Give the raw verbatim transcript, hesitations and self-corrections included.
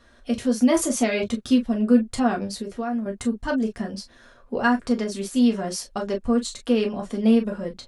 It was necessary to keep on good terms with one or two publicans who acted as receivers of the poached game of the neighborhood.